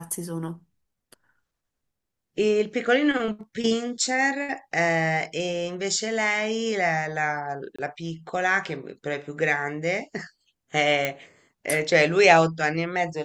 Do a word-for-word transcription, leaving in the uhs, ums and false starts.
ragazzi sono? Il piccolino è un pincher, eh, e invece lei, la, la- la piccola, che però è più grande, è- eh, cioè lui ha otto anni e mezzo